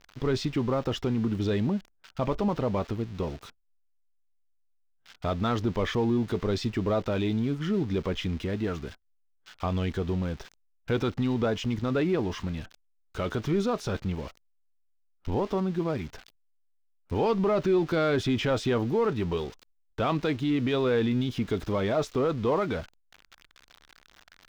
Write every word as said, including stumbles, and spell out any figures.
просить у брата что-нибудь взаймы, а потом отрабатывать долг. Однажды пошел Илка просить у брата оленьих жил для починки одежды. А Нойка думает: этот неудачник надоел уж мне, как отвязаться от него? Вот он и говорит: вот, брат Илка, сейчас я в городе был, там такие белые оленихи, как твоя, стоят дорого.